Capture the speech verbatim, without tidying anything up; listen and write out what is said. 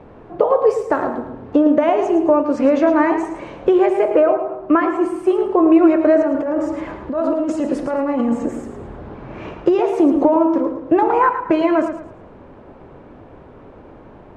todo o estado em dez encontros regionais e recebeu mais de cinco mil representantes dos municípios paranaenses. E esse encontro não é apenas